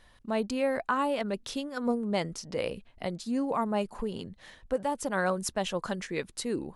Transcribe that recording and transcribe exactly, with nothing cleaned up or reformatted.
My dear, I am a king among men today, and you are my queen, but that's in our own special country of two.